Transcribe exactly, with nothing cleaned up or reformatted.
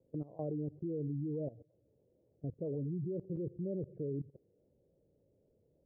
in our audience here in the U S And so when you give to this ministry,